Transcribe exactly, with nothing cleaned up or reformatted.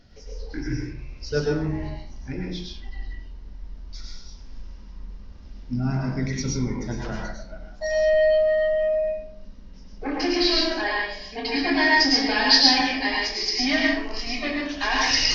Seven, eight, nine, I think it's something like ten tracks. Untergeschoss eins mit Übergang zu den Bahnsteigen eins bis vier und sieben, acht.